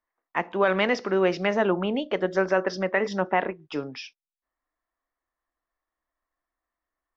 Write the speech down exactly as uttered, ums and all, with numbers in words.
Actualment es produeix més alumini que tots els altres metalls no fèrrics junts.